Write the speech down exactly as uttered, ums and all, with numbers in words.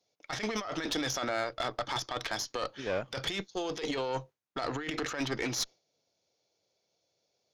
I think we might have mentioned this on a, a, a past podcast, but yeah. the people that you're like really good friends with in